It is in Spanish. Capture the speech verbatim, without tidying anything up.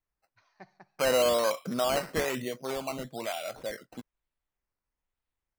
Pero no es que yo he podido manipular, o sea,